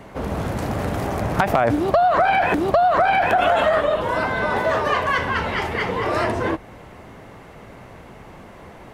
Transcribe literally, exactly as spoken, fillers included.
High five.